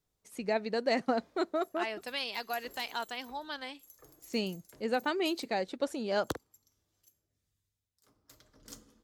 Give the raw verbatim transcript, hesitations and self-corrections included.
siga a vida dela. Ah, eu também. Agora ela tá, ela tá em Roma, né? Sim, exatamente, cara. Tipo assim, ela...